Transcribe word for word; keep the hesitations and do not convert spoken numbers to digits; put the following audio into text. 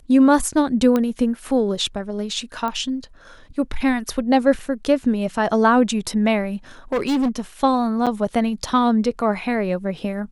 You must not do anything foolish, Beverly, she cautioned. Your parents would never forgive me if I allowed you to marry, or even to fall in love with any Tom, Dick, or Harry over here.